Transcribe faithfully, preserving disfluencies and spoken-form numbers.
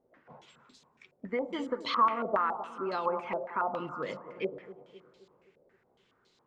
This is the power box we always have problems with. It's